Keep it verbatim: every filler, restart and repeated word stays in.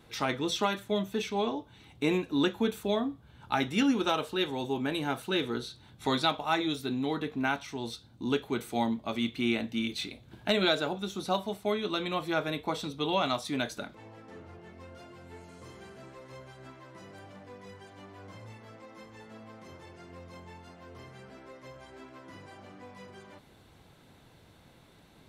triglyceride form fish oil in liquid form, ideally without a flavor, although many have flavors. For example, I use the Nordic Naturals liquid form of E P A and D H E. Anyway guys, I hope this was helpful for you. Let me know if you have any questions below, and I'll see you next time.